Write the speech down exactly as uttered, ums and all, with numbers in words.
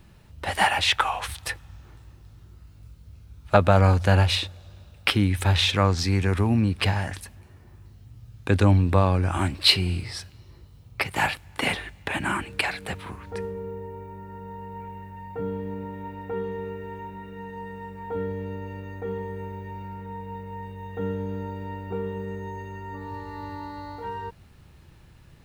پدرش گفت و برادرش کیفش را زیر رو می کرد به دنبال آن چیز که در دل پنهان کرده بود.